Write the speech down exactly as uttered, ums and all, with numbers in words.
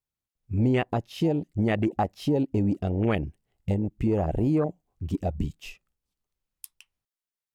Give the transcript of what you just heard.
Mia achiel nyadi achiel ewi ang'wen en piero ariyo gi abich.